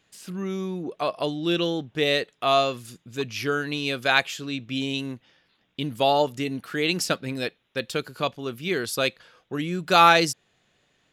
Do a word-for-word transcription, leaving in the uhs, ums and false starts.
through a, a little bit of the journey of actually being involved in creating something that, that took a couple of years? Like, were you guys